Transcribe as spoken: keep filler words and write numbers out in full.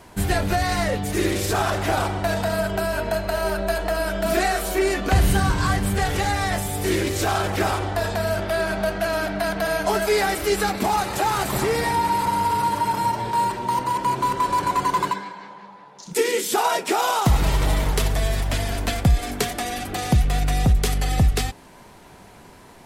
Der Welt, die Schalker. Wer ist viel besser als der Rest? Die Schalker. Und wie heißt dieser Podcast hier? Die Schalker.